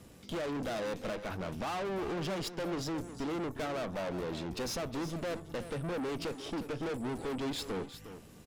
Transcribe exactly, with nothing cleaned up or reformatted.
que ainda é para carnaval ou já estamos em pleno carnaval, minha gente? Essa dúvida é permanente aqui em Pernambuco, onde eu estou.